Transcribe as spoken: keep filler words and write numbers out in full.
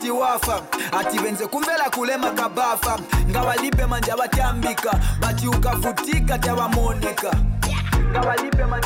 tiwafa ati benze kumvela kulema kabafa ngawalipe manja batambika bati ukavutika tawamoneka ngawalipe manja